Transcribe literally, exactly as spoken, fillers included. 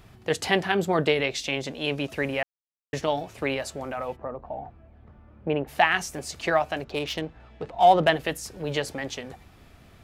There's ten times more data exchange in E N V three D S than the original three D S one point oh protocol, meaning fast and secure authentication with all the benefits we just mentioned.